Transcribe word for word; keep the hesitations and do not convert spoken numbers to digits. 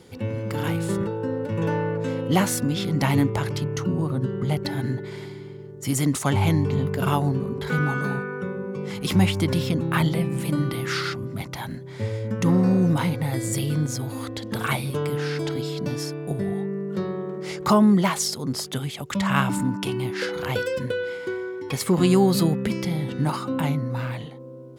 greifen. Lass mich in deinen Partituren blättern. Sie sind voll Händel, Graun und Tremolo. Ich möchte dich in alle Winde schmettern, du meiner Sehnsucht dreigestrichenes O. Komm, lass uns durch Oktavengänge schreiten. Das Furioso bitte noch einmal.